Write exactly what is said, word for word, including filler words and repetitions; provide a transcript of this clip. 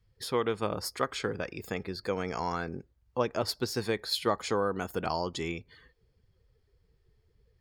sort of a structure that you think is going on, like a specific structure or methodology